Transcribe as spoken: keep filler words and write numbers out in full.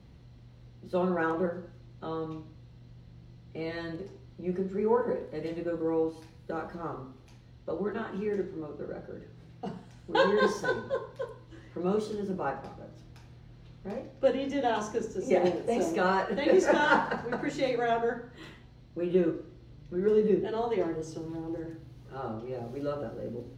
zone rounder, um, and you can pre-order it at indigo girls dot com. But we're not here to promote the record. We're here to sing. Promotion is a byproduct, right? But he did ask us to sing yeah, it. Thanks, so. Scott. Thank you, Scott. We appreciate Rounder. We do. We really do. And all the artists on Rounder. Oh, yeah. We love that label.